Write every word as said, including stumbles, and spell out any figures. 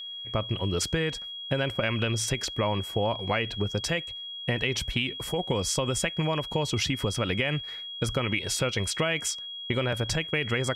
button on this build. And then for emblems, six brown, four white with attack and H P focus. So the second one, of course, Urshifu as well again, is going to be Surging Strikes. You're going to have attack rate, Razor